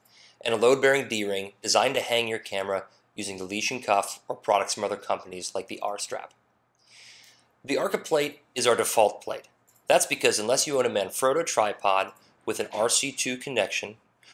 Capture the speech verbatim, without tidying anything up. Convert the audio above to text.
and a load-bearing D-ring designed to hang your camera using the leash and cuff or products from other companies like the R-Strap. The Arca plate is our default plate. That's because unless you own a Manfrotto tripod with an R C two connection,